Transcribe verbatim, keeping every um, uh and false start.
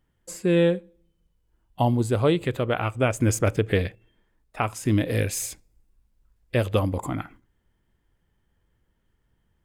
آموزه های کتاب اقدس نسبت به تقسیم ارث اقدام بکنن.